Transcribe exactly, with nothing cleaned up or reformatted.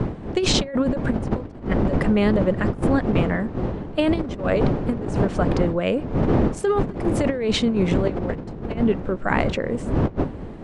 They shared with the principal tenant the command of an excellent manner, and enjoyed, in this reflected way, some of the consideration usually awarded to landed proprietors.